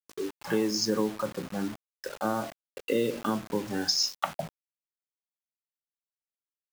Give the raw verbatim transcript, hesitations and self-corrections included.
treize zéro quatre-vingt-un et en province.